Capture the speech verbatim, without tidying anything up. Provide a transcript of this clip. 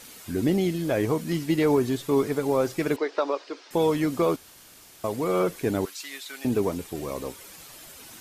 Luminil. I hope this video was useful. If it was, give it a quick thumb up before you go to our work, and I will see you soon in the wonderful world of